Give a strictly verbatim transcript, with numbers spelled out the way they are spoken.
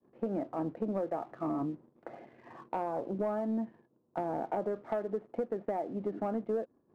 ping it on pingler dot com. Uh, one uh, other part of this tip is that you just want to do it